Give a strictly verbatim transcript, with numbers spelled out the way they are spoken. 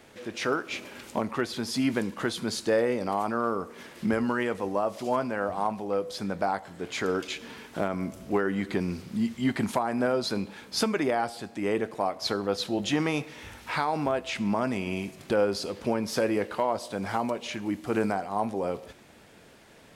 The church on Christmas Eve and Christmas Day in honor or memory of a loved one. There are envelopes in the back of the church um, where you can you, you can find those. And somebody asked at the eight o'clock service, well, Jimmy, how much money does a poinsettia cost and how much should we put in that envelope?